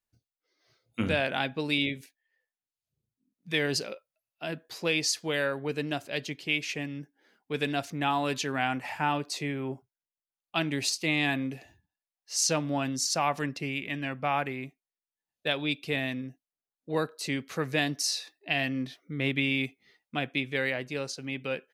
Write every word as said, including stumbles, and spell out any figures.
mm-hmm. that I believe there's a, a place where with enough education, with enough knowledge around how to understand someone's sovereignty in their body, that we can work to prevent, and maybe might be very idealist of me, but